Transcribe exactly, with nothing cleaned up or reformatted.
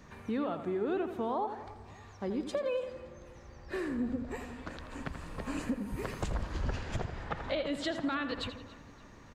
You are beautiful. Are you chilly? It is just mandatory.